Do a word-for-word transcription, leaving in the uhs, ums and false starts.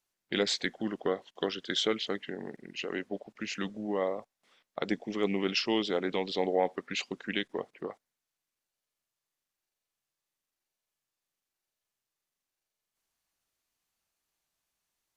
Et là, c'était cool, quoi. Quand j'étais seul, c'est vrai que j'avais beaucoup plus le goût à, à découvrir de nouvelles choses et aller dans des endroits un peu plus reculés, quoi, tu vois.